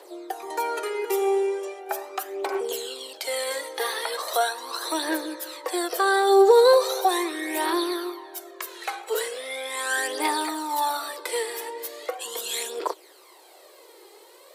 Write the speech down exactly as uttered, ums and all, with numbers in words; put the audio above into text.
你的爱缓缓地把我环绕，温热了我的眼光。